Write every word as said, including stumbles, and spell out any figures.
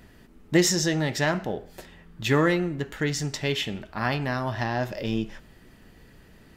This is an example. During the presentation, I now have a